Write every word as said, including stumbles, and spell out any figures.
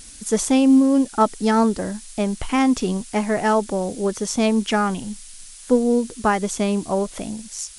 the same moon up yonder, and panting at her elbow was the same Johnny, fooled by the same old things.